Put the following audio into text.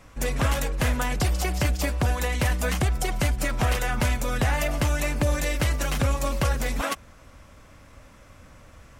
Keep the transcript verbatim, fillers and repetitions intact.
Ты моя чик-чик-чик-чипуля, я твой тип-тип-тип-типуля. Мы гуляем, гули-гули, ведь друг другу подмигнули.